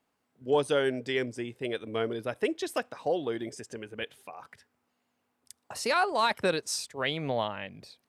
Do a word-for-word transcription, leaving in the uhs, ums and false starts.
Warzone D M Z thing at the moment is I think just like the whole looting system is a bit fucked. See, I like that it's streamlined